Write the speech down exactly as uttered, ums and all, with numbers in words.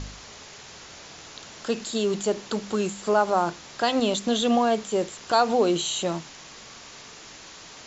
Какие у тебя тупые слова, конечно же мой отец, кого еще